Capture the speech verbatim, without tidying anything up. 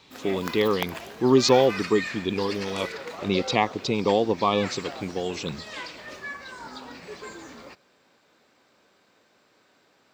and daring, were resolved to break through the northern left, and the attack attained all the violence of a convulsion.